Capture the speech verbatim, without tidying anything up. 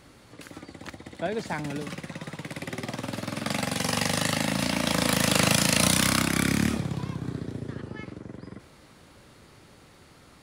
Tới cái xăng rồi luôn.